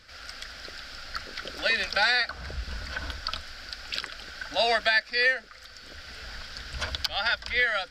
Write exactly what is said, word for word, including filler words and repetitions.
Leaning back. Lower back here. I have gear up